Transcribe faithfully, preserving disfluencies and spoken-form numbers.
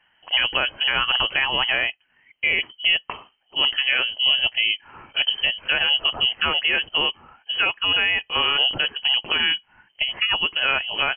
有本这样好在我也一直我觉得我的比而且这样的比较比较多，少数的呃的有关，以及我的有关。